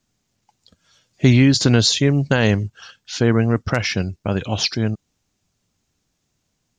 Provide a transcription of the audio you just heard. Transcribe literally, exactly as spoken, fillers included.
He used an assumed name, fearing repression by the Austrian.